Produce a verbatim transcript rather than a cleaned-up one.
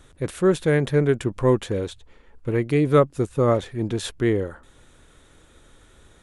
At first I intended to protest, but I gave up the thought in despair.